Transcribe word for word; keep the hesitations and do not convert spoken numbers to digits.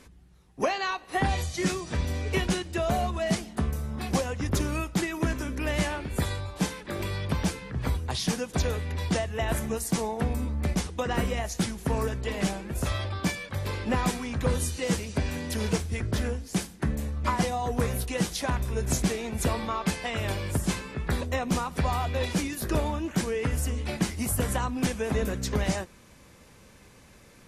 When I passed you in the doorway, well, you took me with a glance. I should have took that last bus home, but I asked you for a dance. Now we go steady to the pictures. I always get chocolate stains on my pants. And my father, he's going crazy. He says I'm living in a trance.